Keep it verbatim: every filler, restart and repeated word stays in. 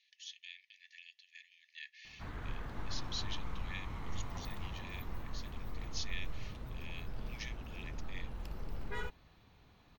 působí a nedělá to věrohodně. Myslím si, že to je vzbuzení, že jak se demokracie může odhalit i